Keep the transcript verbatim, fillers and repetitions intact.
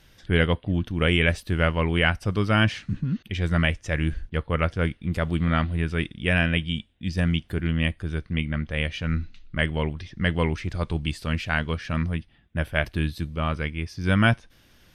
főleg a kultúra élesztővel való játszadozás, uh-huh. és ez nem egyszerű. Gyakorlatilag inkább úgy mondanám, hogy ez a jelenlegi üzemi körülmények között még nem teljesen megvalós, megvalósítható biztonságosan, hogy ne fertőzzük be az egész üzemet.